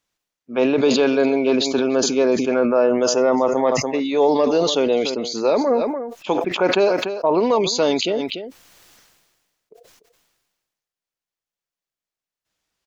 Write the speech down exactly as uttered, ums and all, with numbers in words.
Belli becerilerinin geliştirilmesi gerektiğine dair mesela matematikte iyi olmadığını söylemiştim size ama çok dikkate alınmamış sanki.